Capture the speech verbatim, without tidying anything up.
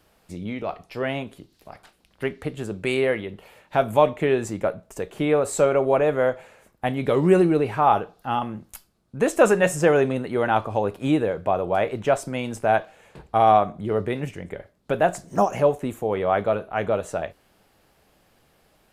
You like drink, you like drink pitchers of beer, you have vodkas, you got tequila, soda, whatever, and you go really, really hard. Um, this doesn't necessarily mean that you're an alcoholic either, by the way. It just means that um, you're a binge drinker. But that's not healthy for you, I gotta, I gotta say.